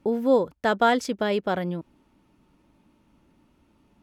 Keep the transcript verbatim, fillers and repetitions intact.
ഉവ്വോ തപാൽശിപായി പറഞ്ഞു.